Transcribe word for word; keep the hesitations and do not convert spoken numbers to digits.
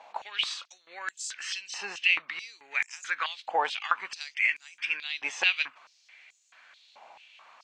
Course awards since his debut as a golf course architect in nineteen ninety-seven.